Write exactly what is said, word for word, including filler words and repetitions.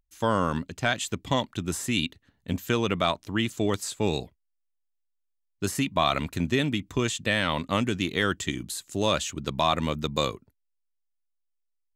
firm, attach the pump to the seat and fill it about three-fourths full. The seat bottom can then be pushed down under the air tubes, flush with the bottom of the boat.